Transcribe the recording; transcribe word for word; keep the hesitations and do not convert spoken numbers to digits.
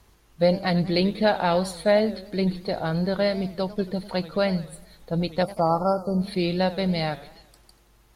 Wenn ein Blinker ausfällt, blinkt der andere mit doppelter Frequenz, damit der Fahrer den Fehler bemerkt.